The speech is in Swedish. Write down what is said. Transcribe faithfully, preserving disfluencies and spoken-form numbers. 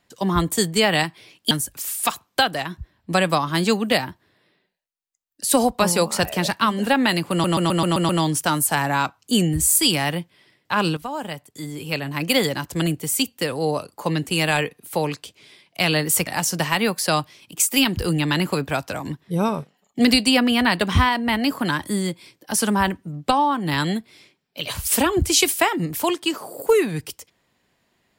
om han tidigare ens fattade vad det var han gjorde. Så hoppas oh, jag också att kanske andra människor nå- nå- nå- nå- någonstans här inser allvaret i hela den här grejen. Att man inte sitter och kommenterar folk. Eller, alltså det här är också extremt unga människor vi pratar om. Ja. Men det är det jag menar. De här människorna, i, alltså de här barnen, eller fram till tjugofem. Folk är sjukt